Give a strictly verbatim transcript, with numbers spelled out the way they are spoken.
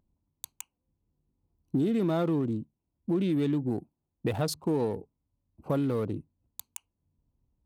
Nyiri marori ɓuri welugo be hasko follore.